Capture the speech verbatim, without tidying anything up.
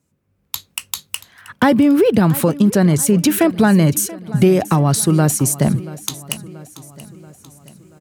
I been read am for internet say different planets dey our solar system.